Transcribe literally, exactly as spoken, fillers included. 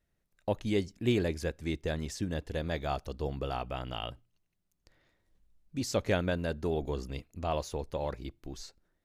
aki egy lélegzetvételnyi szünetre megállt a domblábánál. Vissza kell menned dolgozni, válaszolta Archippusz.